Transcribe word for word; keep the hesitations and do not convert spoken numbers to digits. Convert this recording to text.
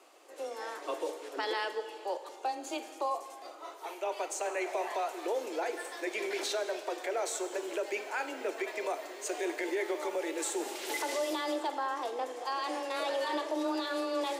Opo. Palabok po. Pansit po. Ang dapat sana'y pampa long life, naging mitsa ng pagkalasod ng labing anim na biktima sa Del Gallego, Camarines Sur. Pag-uwi namin sa bahay, nag, uh, ano na, yung anak ko muna ang nag,